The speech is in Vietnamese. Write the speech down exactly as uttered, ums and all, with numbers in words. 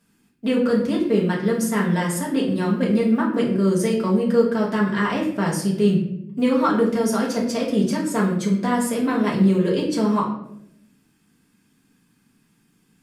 Điều cần thiết về mặt lâm sàng là xác định nhóm bệnh nhân mắc bệnh G dây có nguy cơ cao tăng a ép và suy tim. Nếu họ được theo dõi chặt chẽ thì chắc rằng chúng ta sẽ mang lại nhiều lợi ích cho họ.